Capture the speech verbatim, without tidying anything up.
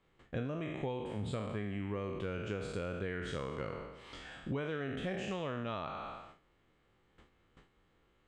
And let me quote from something you wrote uh, just a day or so ago. Whether intentional or not,